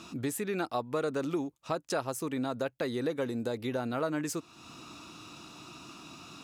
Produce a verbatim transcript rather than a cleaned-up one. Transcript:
ಬಿಸಿಲಿನ ಅಬ್ಬರದಲ್ಲೂ ಹಚ್ಚ ಹಸುರಿನ ದಟ್ಟ ಎಲೆಗಳಿಂದ ಗಿಡ ನಳನಳಿಸುತ್ತ